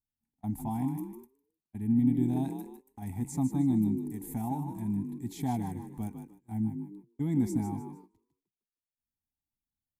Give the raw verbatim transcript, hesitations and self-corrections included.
I'm fine. I didn't mean to do that. I hit something and it fell and it shattered, but I'm doing this now.